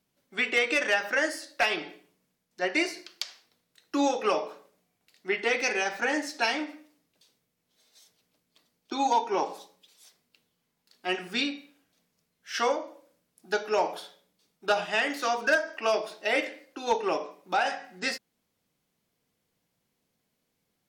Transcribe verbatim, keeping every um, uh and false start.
we take a reference time, that is two o'clock. We take a reference time two o'clock and we show the clocks, the hands of the clocks at two o'clock by this.